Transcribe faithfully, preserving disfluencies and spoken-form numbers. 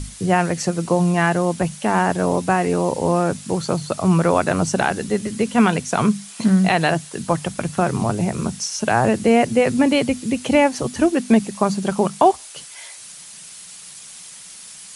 järnvägsövergångar och bäckar och berg och, och bostadsområden och sådär. Det, det, det kan man liksom, mm. eller att borttappade föremål i hemmet sådär. Det, det, men det, det, det krävs otroligt mycket koncentration och